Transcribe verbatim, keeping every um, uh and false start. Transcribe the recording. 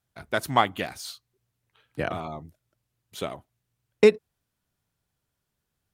That's my guess. Yeah. Um, so it